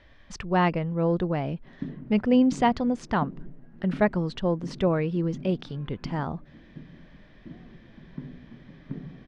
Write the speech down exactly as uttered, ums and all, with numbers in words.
The wagon rolled away. McLean sat on the stump, and Freckles told the story he was aching to tell.